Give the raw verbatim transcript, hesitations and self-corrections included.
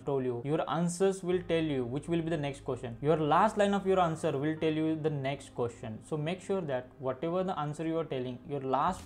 told you. Your answers will tell you which will be the next question. Your last line of your answer will tell you the next question. So make sure that whatever the answer you are telling, your last